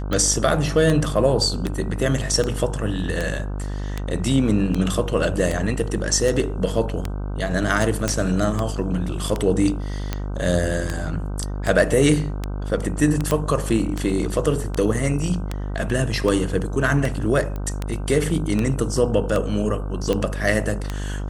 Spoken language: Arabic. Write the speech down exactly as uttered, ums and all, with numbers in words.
بس بعد شويه انت خلاص بت... بتعمل حساب الفتره ال- دي من من خطوه اللي قبلها. يعني انت بتبقى سابق بخطوه. يعني انا عارف مثلا ان انا هخرج من الخطوه دي، آه هبقى تايه. فبتبتدي تفكر في في فتره التوهان دي قبلها بشويه، فبيكون عندك الوقت الكافي ان انت تظبط بقى امورك وتظبط حياتك